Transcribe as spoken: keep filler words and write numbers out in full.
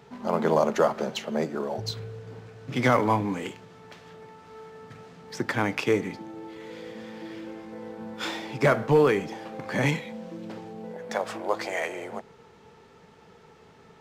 I don't get a lot of drop-ins from eight-year-olds. He got lonely. He's the kind of kid who... He got bullied, okay? I can tell from looking at you.